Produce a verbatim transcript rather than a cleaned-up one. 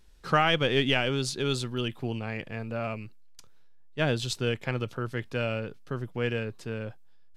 cry, but it, yeah, it was it was a really cool night, and um, yeah, it was just the kind of the perfect uh, perfect way to to